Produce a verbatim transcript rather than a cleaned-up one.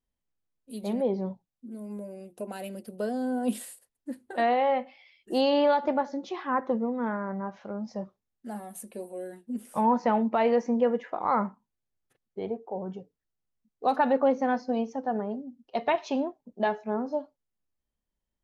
E de É mesmo. não, não tomarem muito banho. É, e lá tem bastante rato, viu, na, na França. Nossa, que horror. Nossa, é um país assim que eu vou te falar. Misericórdia. Eu acabei conhecendo a Suíça também. É pertinho da França.